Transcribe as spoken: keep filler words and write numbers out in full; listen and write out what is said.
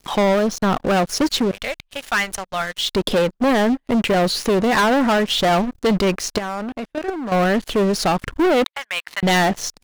Paul is not well situated. He finds a large decayed limb and drills through the outer hard shell, then digs down a foot or more through the soft wood and makes the nest.